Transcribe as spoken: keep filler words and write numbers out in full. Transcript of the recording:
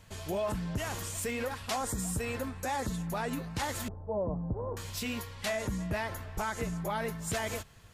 Well, yeah, see them horses, see them badges, why you ask me for? Chief head, back pocket, why they sagging?